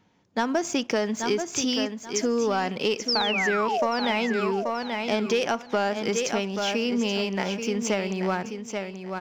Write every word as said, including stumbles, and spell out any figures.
Number sequence Number is T two one eight five zero four nine U and date of birth is twenty-three May nineteen seventy-one.